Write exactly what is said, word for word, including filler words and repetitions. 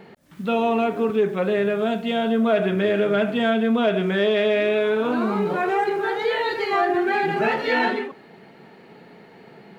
Dans la cour du palais, le vingt et un du mois de mai, le vingt et un du mois de mai.